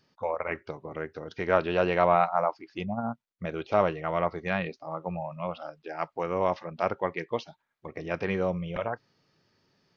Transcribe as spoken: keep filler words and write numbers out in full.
Correcto, correcto. Es que claro, yo ya llegaba a la oficina, me duchaba, llegaba a la oficina y estaba como, no, o sea, ya puedo afrontar cualquier cosa, porque ya he tenido mi hora